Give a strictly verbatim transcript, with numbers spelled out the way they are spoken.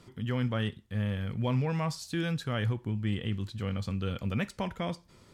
joined by uh, one more master student who I hope will be able to join us on the on the next podcast.